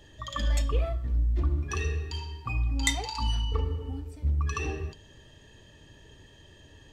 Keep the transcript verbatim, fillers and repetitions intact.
You like it?